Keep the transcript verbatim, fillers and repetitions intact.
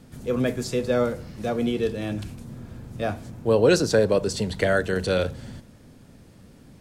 able to make the saves that, were, that we needed, and yeah. Well, what does it say about this team's character to